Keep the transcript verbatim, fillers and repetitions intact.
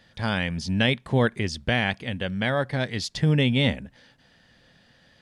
Times, Night Court is back and America is tuning in.